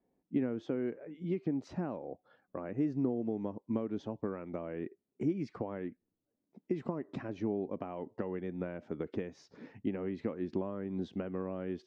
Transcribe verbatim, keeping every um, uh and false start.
You know, so you can tell, right, his normal mo- modus operandi, he's quite... He's quite casual about going in there for the kiss. You know, he's got his lines memorized.